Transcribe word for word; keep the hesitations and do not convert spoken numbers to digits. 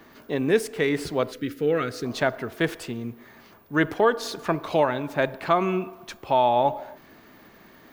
In this case, what's before us in chapter fifteen, reports from Corinth had come to Paul